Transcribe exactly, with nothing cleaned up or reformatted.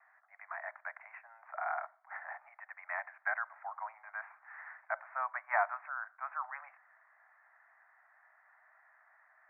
maybe my expectations uh, needed to be managed better before going into this episode. But yeah, those are those are really